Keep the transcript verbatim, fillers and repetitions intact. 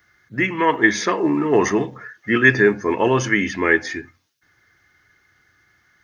Dy man is sa ûnnoazel, dy lit him fan alles wiismeitsje.